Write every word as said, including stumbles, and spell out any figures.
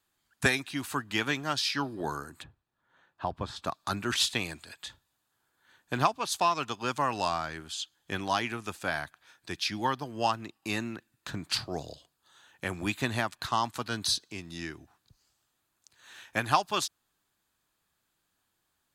Thank you for giving us your word. Help us to understand it. And help us, Father, to live our lives in light of the fact that you are the one in control, and we can have confidence in you. And help us